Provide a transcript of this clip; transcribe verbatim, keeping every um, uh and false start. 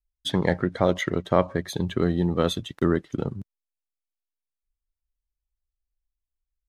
introducing agricultural topics into a university curriculum.